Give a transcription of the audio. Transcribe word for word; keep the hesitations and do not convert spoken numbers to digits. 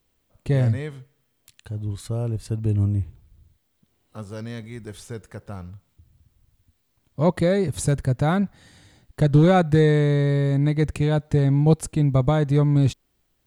כן. יניב? כדורסל, הפסד בינוני. אז אני אגיד הפסד קטן. אוקיי, הפסד קטן. כדוריד נגד קריית מוצקין בבית יום